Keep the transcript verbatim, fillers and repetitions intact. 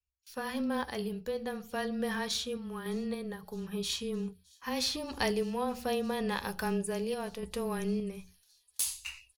Fahima alimpenda mfalme Hashim wa nne na kumheshimu. Hashim alimwoa Fahima na akamzalia watoto wanne.